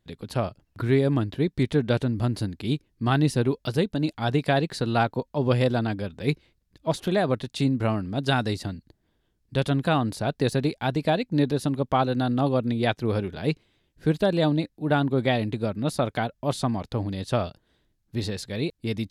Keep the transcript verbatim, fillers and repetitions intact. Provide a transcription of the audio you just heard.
गरेको छ। गृह मन्त्री पिटर डटन भन्छन् कि मानिसहरू अझै पनि आधिकारिक सल्लाहको अवहेलना गर्दै अस्ट्रेलियाबाट चीन भ्रमणमा जाँदैछन्। डटनका अनुसार त्यसरी आधिकारिक निर्देशनको पालना नगर्ने यात्रुहरूलाई फिर्ता ल्याउने उडानको ग्यारेन्टी गर्न सरकार असमर्थ हुनेछ, विशेष गरी यदि